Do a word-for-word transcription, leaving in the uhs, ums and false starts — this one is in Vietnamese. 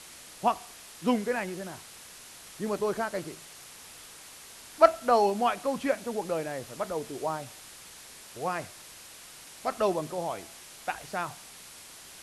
Hoặc dùng cái này như thế nào. Nhưng mà tôi khác anh chị. Bắt đầu mọi câu chuyện trong cuộc đời này phải bắt đầu từ why. Why. Bắt đầu bằng câu hỏi tại sao.